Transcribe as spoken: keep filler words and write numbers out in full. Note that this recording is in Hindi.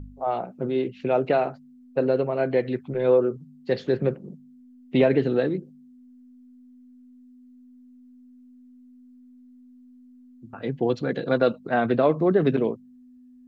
हाँ, अभी फिलहाल क्या चल रहा है तुम्हारा डेडलिफ्ट में और चेस्ट प्रेस में? पीआर क्या चल रहा है अभी? भाई बहुत बेटर, मतलब विदाउट रोड या विद रोड?